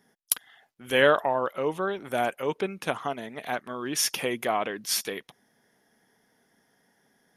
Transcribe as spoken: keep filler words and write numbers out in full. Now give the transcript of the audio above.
There are over that open to hunting at Maurice K. Goddard State Park.